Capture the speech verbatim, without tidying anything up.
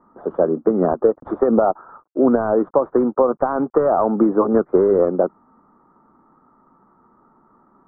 sociali impegnate. Ci sembra una risposta importante a un bisogno che è andato